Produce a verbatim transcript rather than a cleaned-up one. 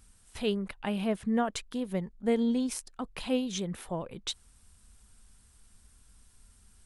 think I have not given the least occasion for it.